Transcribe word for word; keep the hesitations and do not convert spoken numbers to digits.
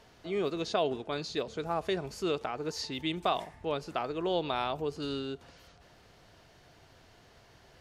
因为有这个效果的关系哦，所以它非常适合打这个骑兵豹，不管是打这个落马或是